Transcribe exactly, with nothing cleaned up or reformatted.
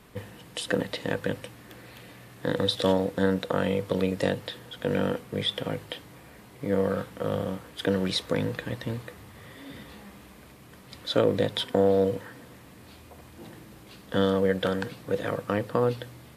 Just gonna tap it and install, and I believe that it's gonna restart your uh, it's gonna respring, I think. So that's all. Uh, we're done with our iPod.